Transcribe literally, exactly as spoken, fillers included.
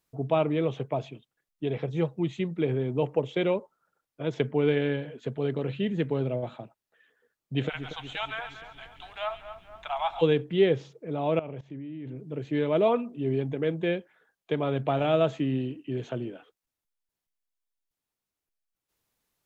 ocupar bien los espacios. Y en ejercicios muy simples de dos por cero eh, se, puede, se puede corregir y se puede trabajar. Diferentes opciones, lectura, trabajo de pies a la hora de recibir, de recibir el balón y evidentemente tema de paradas y, y de salidas.